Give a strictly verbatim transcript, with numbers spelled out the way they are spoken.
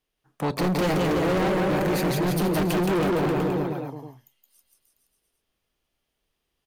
Potentea gehiago berriz asmatzen dakitulako.